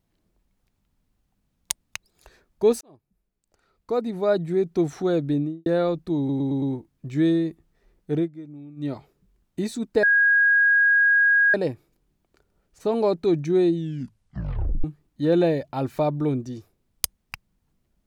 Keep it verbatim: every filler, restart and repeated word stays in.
Cote d'Ivoire jue tofue beni yel to jue reggae nio. Isu tele songo to jue yele Alpha Blondy.